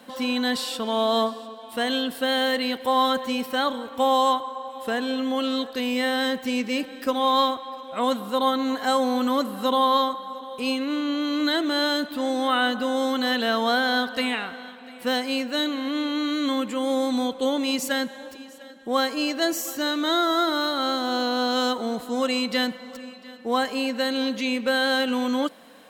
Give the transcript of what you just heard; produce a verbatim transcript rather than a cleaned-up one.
نشرا فالفارقات فرقا فالملقيات ذكرا عذرا أو نذرا إنما توعدون لواقع فإذا النجوم طمست وإذا السماء فرجت وإذا الجبال نسفت